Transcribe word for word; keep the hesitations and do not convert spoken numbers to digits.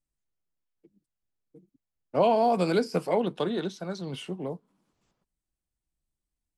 اه اه ده انا لسه في اول الطريق، لسه نازل من الشغل اهو.